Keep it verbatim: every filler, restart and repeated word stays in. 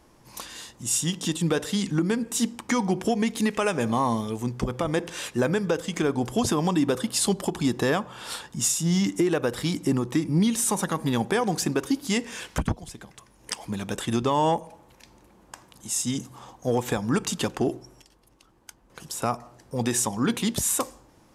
Ici, qui est une batterie, le même type que GoPro, mais qui n'est pas la même. Hein. Vous ne pourrez pas mettre la même batterie que la GoPro, c'est vraiment des batteries qui sont propriétaires. Ici, et la batterie est notée mille cent cinquante milliampères, donc c'est une batterie qui est plutôt conséquente. On met la batterie dedans. Ici, on referme le petit capot. Comme ça, on descend le clips.